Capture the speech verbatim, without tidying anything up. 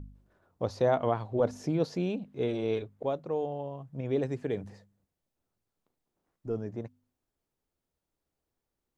O sea, vas a jugar sí o sí eh, cuatro niveles diferentes, donde tienes...